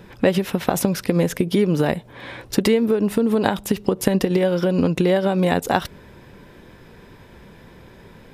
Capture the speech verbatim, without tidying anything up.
welche verfassungsgemäß gegeben sei. Zudem würden fünfundachtzig Prozent der Lehrerinnen und Lehrer mehr als acht